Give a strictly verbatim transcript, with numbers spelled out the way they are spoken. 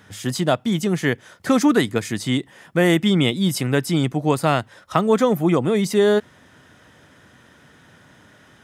时期呢毕竟是特殊的一个时期，为避免疫情的进一步扩散，韩国政府有没有一些